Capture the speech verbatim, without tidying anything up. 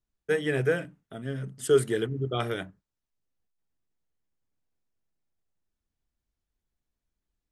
Ve yine de hani söz gelimi bir kahve.